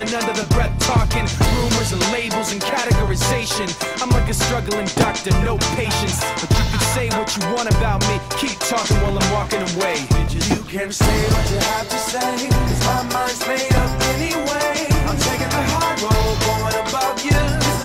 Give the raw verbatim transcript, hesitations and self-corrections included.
and under the breath talking rumors and labels and categorization. I'm like a struggling doctor, no patience. But you can say what you want about me, keep talking while I'm walking away. You can say what you have to say, cause my mind's made up anyway. I'm taking the hard road, going above you.